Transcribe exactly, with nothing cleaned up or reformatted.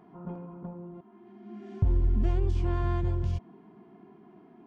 Been trying to